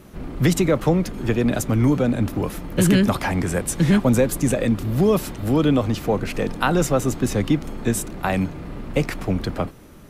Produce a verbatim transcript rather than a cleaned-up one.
Wichtiger Punkt, wir reden erstmal nur über einen Entwurf. Es mhm. gibt noch kein Gesetz. Mhm. Und selbst dieser Entwurf wurde noch nicht vorgestellt. Alles, was es bisher gibt, ist ein Eckpunktepapier.